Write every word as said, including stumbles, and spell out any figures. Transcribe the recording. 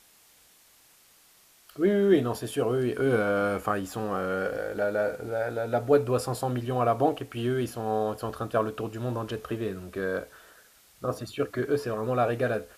Oui, oui, oui, non, c'est sûr. Eux, eux, euh, enfin, ils sont. Euh, la, la, la, la- la boîte doit cinq cents millions à la banque et puis eux, ils sont, ils sont en train de faire le tour du monde en jet privé. Donc, euh, non, c'est sûr que eux, c'est vraiment la régalade.